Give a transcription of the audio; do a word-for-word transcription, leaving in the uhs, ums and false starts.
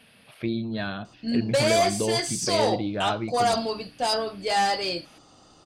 Rafinha, el mismo Lewandowski, Pedri, Gavi. Akora mu bitaro bya leta.